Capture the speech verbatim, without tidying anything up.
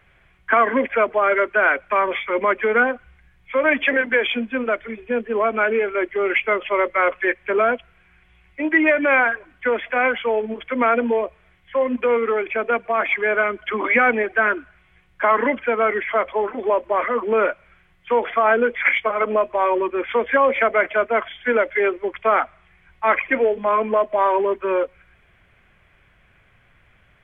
korrupsiya barədə danışdığıma görə, sonra iki min beşinci ildə Prezident İlham Əliyevlə görüşdən sonra bərpa etdilər. İndi yenə göstəriş olmuşdu mənim o son dövr ölkədə baş verən, tüğyan edən korrupsiya və rüşvətxorluqla bağlı çox sayılı çıxışlarımla bağlıdır. Sosial şəbəkədə, xüsusilə Facebookda aktiv olmağımla bağlıdır.